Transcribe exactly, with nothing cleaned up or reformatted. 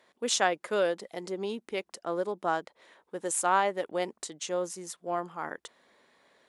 Wish I could, and Demi picked a little bud with a sigh that went to Josie's warm heart.